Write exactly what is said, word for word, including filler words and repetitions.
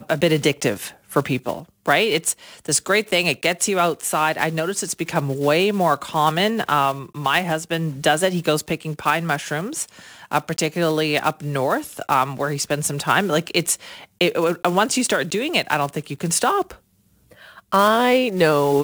a bit addictive for people, right? It's this great thing. It gets you outside. I noticed it's become way more common. Um, my husband does it. He goes picking pine mushrooms, uh, particularly up north, um, where he spends some time. Like it's, it, once you start doing it, I don't think you can stop. I know